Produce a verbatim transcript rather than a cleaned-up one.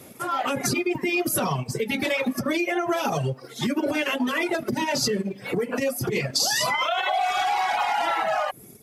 of T V theme songs. If you can name three in a row, you will win a night of passion with this bitch.